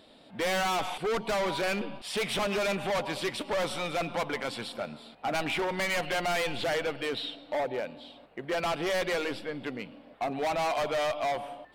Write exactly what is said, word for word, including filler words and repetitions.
There are four thousand six hundred forty-six persons on public assistance. And I'm sure many of them are inside of this audience. If they're not here, they're listening to me on one or other of